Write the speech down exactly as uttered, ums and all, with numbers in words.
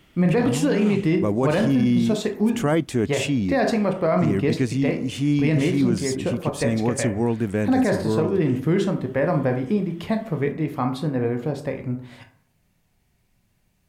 Men hvad betyder egentlig det? Hvordan det så ser ud? Ja, det har jeg tænkt mig at spørge min gæst i dag, Brian Nielsen, direktør for Danske Bank. Han har kastet sig ud i en følsom debat om, hvad vi egentlig kan forvente i fremtiden af velfærdsstaten.